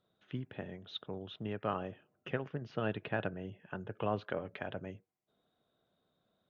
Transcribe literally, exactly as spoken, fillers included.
Fee-paying schools nearby: Kelvinside Academy and the Glasgow Academy.